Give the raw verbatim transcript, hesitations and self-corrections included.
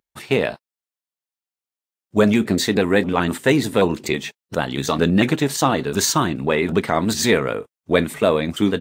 here. When you consider redline phase voltage, values on the negative side of the sine wave becomes zero when flowing through the